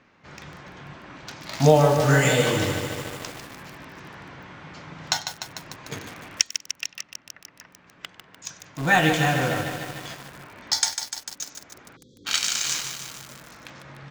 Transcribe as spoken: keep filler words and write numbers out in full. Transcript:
More brain. Very clever.